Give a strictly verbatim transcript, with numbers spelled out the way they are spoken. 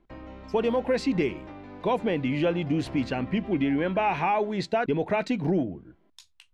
For Democracy Day, government dey usually do speech and people dey remember how we start democratic rule.